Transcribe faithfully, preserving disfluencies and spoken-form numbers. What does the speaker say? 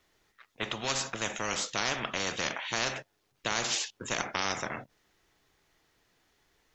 It was the first time either had touched the other.